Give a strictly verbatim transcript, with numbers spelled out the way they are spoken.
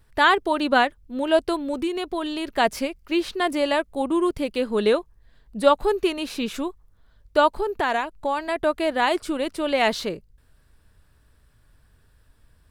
তাঁর পরিবার মূলত মুদিনেপল্লির কাছে কৃষ্ণা জেলার কোডুরু থেকে হলেও, যখন তিনি শিশু, তখন তারা কর্ণাটকের রায়চুরে চলে আসে।